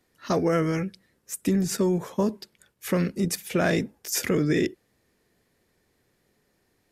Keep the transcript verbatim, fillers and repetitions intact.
however, still so hot from its flight through the